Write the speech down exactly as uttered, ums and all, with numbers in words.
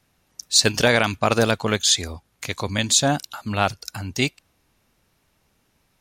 Centra gran part de la col·lecció, que comença amb l'art antic i el renaixement.